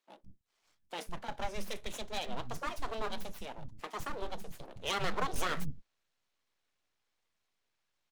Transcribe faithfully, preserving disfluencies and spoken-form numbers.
То есть такое произвести впечатление. Вот посмотрите, как он много цитирует. Хотя сам много цитирует. Иоанн Огурец за.